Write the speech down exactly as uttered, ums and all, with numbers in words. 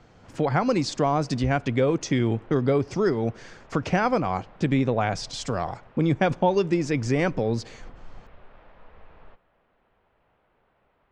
For how many straws did you have to go to or go through for Kavanaugh to be the last straw? When you have all of these examples